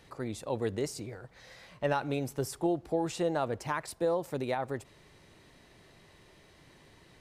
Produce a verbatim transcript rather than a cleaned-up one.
increase over this year. And that means the school portion of a tax bill for the average